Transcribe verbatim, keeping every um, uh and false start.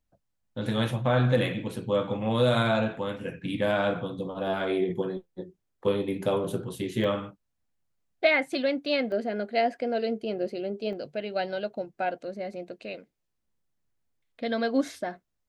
Entonces con esa falta el equipo se puede acomodar, pueden respirar, pueden tomar aire, pueden, pueden ir cada uno a su posición. O sea, sí lo entiendo, o sea, no creas que no lo entiendo, sí lo entiendo, pero igual no lo comparto, o sea, siento que, que no me gusta.